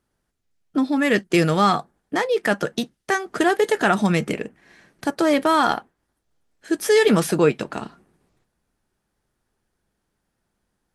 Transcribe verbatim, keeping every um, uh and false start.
の褒めるっていうのは、何かと一旦比べてから褒めてる。例えば、普通よりもすごいとか、